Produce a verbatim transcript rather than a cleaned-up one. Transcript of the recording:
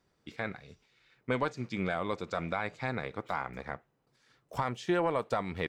แค่ไหนไม่ว่าจริงๆแล้วเราจะจำได้แค่ไหนก็ตามนะครับความเชื่อว่าเราจำเห